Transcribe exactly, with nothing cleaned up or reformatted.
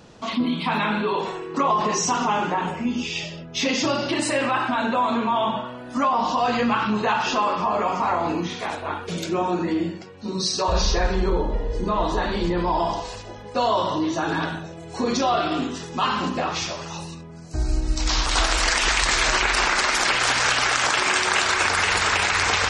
میکنند و راه سفر در پیش. چه شد که ثروتمندان ما راههای محمود افشارها را فراموش کردند؟ ایران دوست داشتنی و نازنین ما داد میزند کجایید محمود افشارها؟